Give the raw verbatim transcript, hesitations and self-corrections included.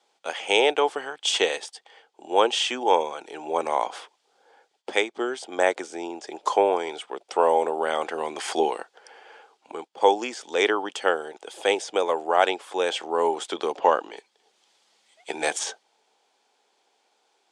A hand over her chest, one shoe on and one off. Papers, magazines, and coins were thrown around her on the floor. When police later returned, the faint smell of rotting flesh rose through the apartment. And that's